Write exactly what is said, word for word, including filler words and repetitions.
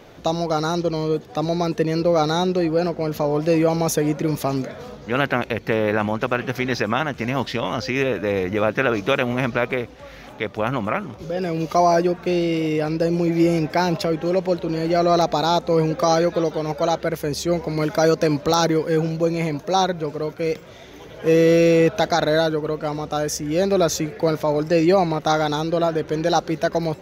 Estamos ganando, nos estamos manteniendo ganando y bueno, con el favor de Dios vamos a seguir triunfando. Jonathan, este, la monta para este fin de semana, ¿tienes opción así de, de llevarte la victoria en un ejemplar que, que puedas nombrarlo? Bueno, es un caballo que anda muy bien en cancha. Hoy tuve la oportunidad de llevarlo al aparato. Es un caballo que lo conozco a la perfección, como el caballo templario. Es un buen ejemplar. Yo creo que eh, esta carrera yo creo que vamos a estar decidiéndola. Así con el favor de Dios vamos a estar ganándola. Depende de la pista como